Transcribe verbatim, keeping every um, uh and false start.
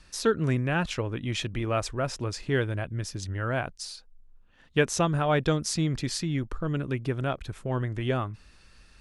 It's certainly natural that you should be less restless here than at Missus Muret's. Yet somehow I don't seem to see you permanently given up to forming the young.